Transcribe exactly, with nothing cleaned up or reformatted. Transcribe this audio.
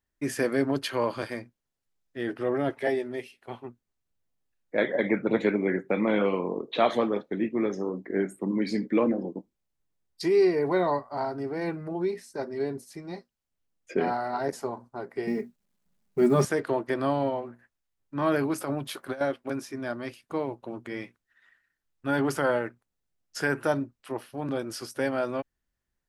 y se ve mucho eh, el problema que hay en México. ¿A, a qué te refieres? ¿De que están medio chafas las películas o que son muy simplonas? O... Sí, bueno, a nivel movies, a nivel cine, Sí. a eso, a que, pues no sé, como que no, no le gusta mucho crear buen cine a México, como que no le gusta ser tan profundo en sus temas, ¿no?